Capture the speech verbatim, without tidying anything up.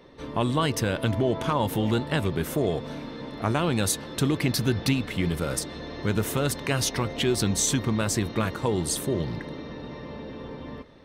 are lighter and more powerful than ever before, allowing us to look into the deep universe, where the first gas structures and supermassive black holes formed.